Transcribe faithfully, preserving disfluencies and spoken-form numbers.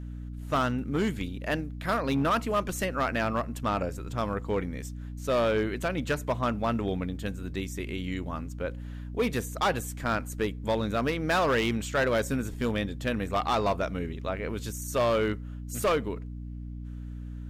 fun movie, and currently ninety-one percent right now on Rotten Tomatoes at the time of recording this, so it's only just behind Wonder Woman in terms of the D C E U ones, but we just I just can't speak volumes. I mean, Mallory, even straight away as soon as the film ended, turned to me, he's like, I love that movie, like it was just so so good.